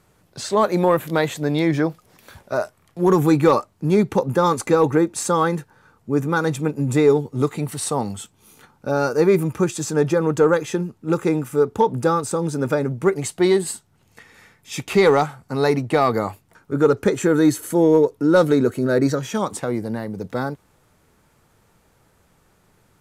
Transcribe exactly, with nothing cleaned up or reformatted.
Slightly more information than usual. Uh, what have we got? New pop dance girl group signed with management and deal, looking for songs. Uh, they've even pushed us in a general direction, looking for pop dance songs in the vein of Britney Spears, Shakira and Lady Gaga. We've got a picture of these four lovely looking ladies. I shan't tell you the name of the band.